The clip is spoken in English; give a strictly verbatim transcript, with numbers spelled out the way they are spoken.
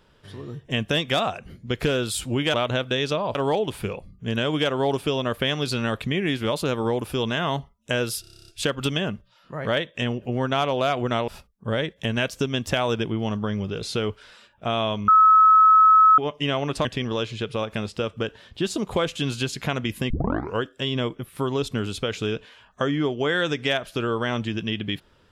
Absolutely. And thank God, because we got to have days off. We got a role to fill. You know, we got a role to fill in our families and in our communities. We also have a role to fill now as shepherds of men. Right. Right. And we're not allowed, we're not, right. And that's the mentality that we want to bring with this. So, um, well, you know, I want to talk teen relationships, all that kind of stuff, but just some questions just to kind of be thinking, or, you know, for listeners especially, are you aware of the gaps that are around you that need to be